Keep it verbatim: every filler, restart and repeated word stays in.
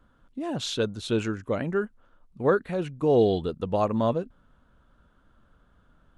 "Yes," said the scissors grinder. "The work has gold at the bottom of it."